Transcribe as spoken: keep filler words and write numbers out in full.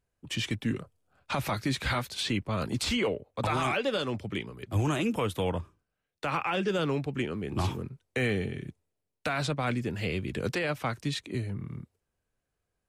eksotiske dyr, har faktisk haft zebraen i ti år, og der og har aldrig været nogen problemer med den. Og hun har ingen brystvorter? Der har aldrig været nogen problemer med den, Simon. Øh, der er så bare lige den have ved det, og det er faktisk, øh,